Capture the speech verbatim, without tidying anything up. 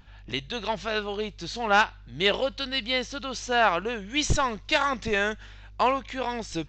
Les deux grands favorites sont là, mais retenez bien ce dossard, le huit cent quarante et un, en l'occurrence